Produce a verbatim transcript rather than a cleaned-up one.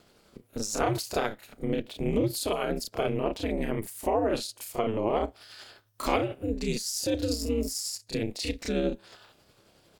Samstag mit null zu eins bei Nottingham Forest verlor, konnten die Citizens den Titel